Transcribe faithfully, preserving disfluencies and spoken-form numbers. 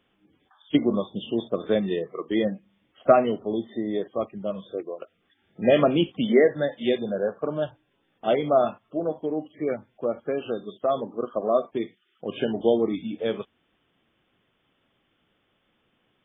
sigurnosni sustav zemlje je probijen, stanje u policiji je svakim danom sve gore. Nema niti jedne jedine reforme, a ima puno korupcije koja seže do samog vrha vlasti, o čemu govori i Evropska